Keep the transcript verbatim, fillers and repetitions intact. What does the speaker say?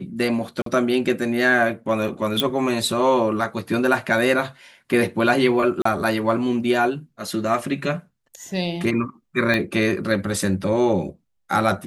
demostró también que tenía, cuando, cuando eso comenzó, la cuestión de las caderas, que después la llevó al, la, la llevó al Mundial, a Sudáfrica, que, Sí. no- que, re- que representó a, Lati-